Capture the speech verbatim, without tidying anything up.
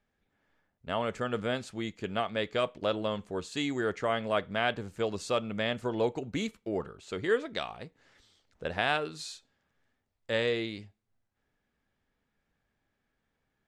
Now in a turn of events we could not make up, let alone foresee, we are trying like mad to fulfill the sudden demand for local beef orders. So here's a guy that has a